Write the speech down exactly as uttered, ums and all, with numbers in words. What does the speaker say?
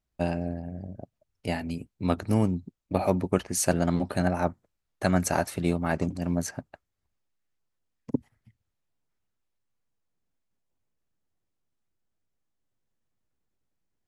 آه يعني مجنون بحب كرة السلة. أنا ممكن ألعب ثماني ساعات في اليوم عادي من غير ما أزهق.